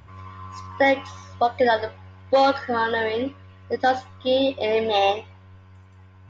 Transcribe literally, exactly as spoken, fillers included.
Stakes working on a book honoring the Tuskegee Airmen.